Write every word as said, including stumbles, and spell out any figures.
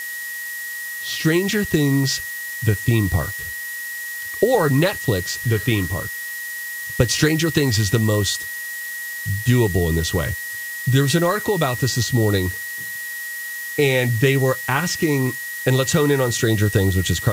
Stranger Things, the theme park. Or Netflix, the theme park. But Stranger Things is the most doable in this way. There was an article about this this morning, and they were asking, and let's hone in on Stranger Things, which is